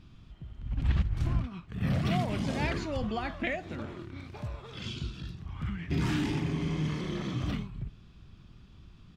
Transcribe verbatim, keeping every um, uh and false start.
Oh, it's an actual Black Panther.